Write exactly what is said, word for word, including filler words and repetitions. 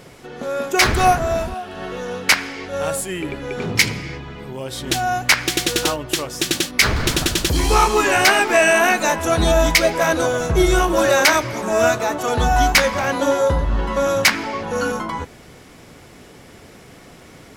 I see you. Wash it. I don't trust you. Mbomuya bere agachoni kikwekano. Iyomuya akuru agachoni kikwekano.